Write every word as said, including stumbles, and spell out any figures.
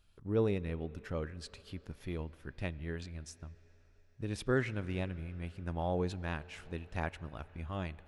really enabled the Trojans to keep the field for ten years against them. The dispersion of the enemy making them always a match for the detachment left behind.